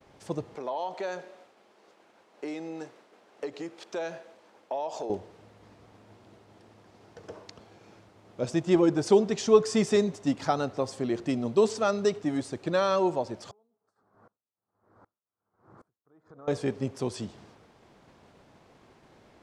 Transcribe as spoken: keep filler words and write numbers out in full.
von den Plagen in Ägypten angekommen. Weiss nicht, die, die in der Sonntagsschule waren, die kennen das vielleicht in- und auswendig, die wissen genau, was jetzt kommt. Es wird nicht so sein.